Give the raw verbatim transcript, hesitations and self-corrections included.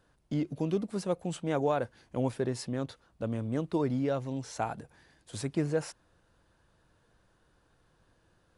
E o conteúdo que você vai consumir agora é um oferecimento da minha mentoria avançada. Se você quiser